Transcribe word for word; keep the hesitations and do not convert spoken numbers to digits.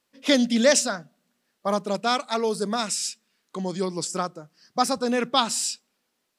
gentileza para tratar a los demás como Dios los trata. Vas a tener paz